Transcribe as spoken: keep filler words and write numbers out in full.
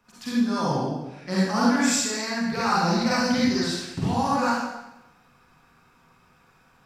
to know and understand God. Now you got to get this. Paul got